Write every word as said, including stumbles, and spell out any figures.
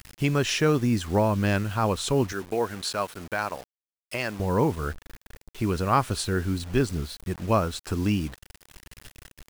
He must show these raw men how a soldier bore himself in battle, and, moreover, he was an officer whose business it was to lead.